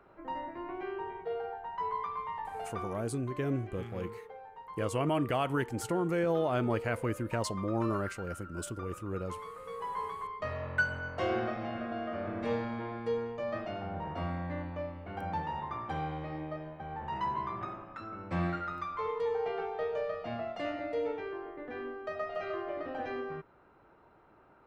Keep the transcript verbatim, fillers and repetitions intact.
for Horizon again, but mm-hmm. like, yeah, so I'm on Godric and Stormveil. I'm like halfway through Castle Morn, or actually I think most of the way through it as...